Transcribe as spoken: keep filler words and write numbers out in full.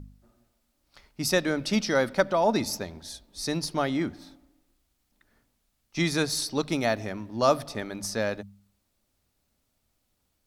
He said to him, "Teacher, I have kept all these things since my youth." Jesus, looking at him, loved him and said,